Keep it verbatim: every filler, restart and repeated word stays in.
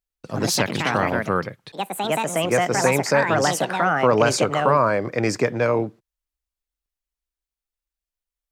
of the, the second, second trial, trial verdict. verdict. He gets the same sentence, the same sentence for a lesser crime, for a lesser crime, and he's get no